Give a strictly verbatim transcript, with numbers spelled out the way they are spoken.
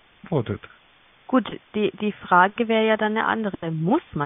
Вот это. Gut, die, die Frage wäre ja dann eine andere. Muss man